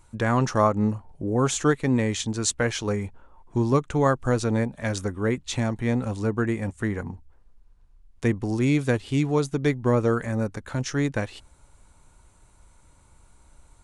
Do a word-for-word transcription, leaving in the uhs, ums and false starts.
downtrodden, war-stricken nations especially, who look to our president as the great champion of liberty and freedom. They believe that he was the big brother and that the country that he